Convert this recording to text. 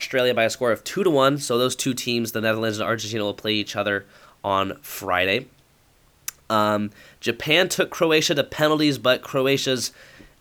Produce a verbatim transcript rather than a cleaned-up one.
Australia by a score of two to one. So those two teams, the Netherlands and Argentina, will play each other on Friday. Um, Japan took Croatia to penalties, but Croatia's